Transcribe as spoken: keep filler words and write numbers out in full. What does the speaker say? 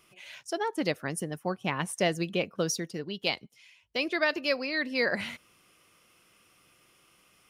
So that's a difference in the forecast as we get closer to the weekend. Things are about to get weird here.